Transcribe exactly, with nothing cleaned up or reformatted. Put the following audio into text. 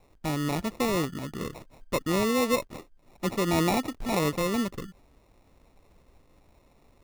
I am not a fool, my dear, but merely a wit, until my magic powers are limited.